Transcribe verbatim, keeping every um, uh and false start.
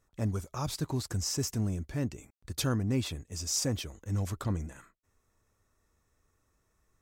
And with obstacles consistently impending, determination is essential in overcoming them.